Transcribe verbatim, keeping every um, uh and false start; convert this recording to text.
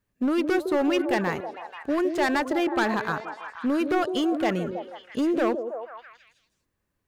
ᱱᱩᱭ ᱫᱚ ᱥᱚᱢᱤᱨ ᱠᱟᱱᱟᱭ, ᱯᱩᱱ ᱪᱟᱱᱟᱪ ᱨᱮᱭ ᱯᱟᱲᱦᱟᱜᱼᱟ᱾ ᱱᱩᱭ ᱫᱚ ᱤᱧ ᱠᱟᱹᱱᱟᱹᱧ, ᱤᱧ ᱫᱚ